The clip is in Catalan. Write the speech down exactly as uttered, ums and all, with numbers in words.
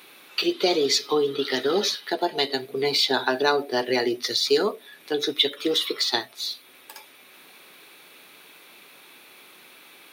Criteris o indicadors que permeten conèixer el grau de realització dels objectius fixats.